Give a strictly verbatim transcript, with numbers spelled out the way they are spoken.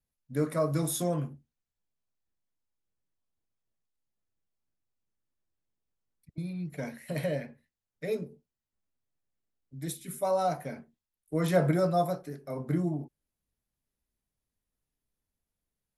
Deu aquela, deu sono. Ih, cara. É. Hein? Deixa eu te falar, cara. Hoje abriu a nova, te- abriu